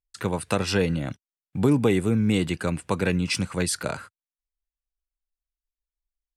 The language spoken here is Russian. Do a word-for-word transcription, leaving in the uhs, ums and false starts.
вторжения, был боевым медиком в пограничных войсках.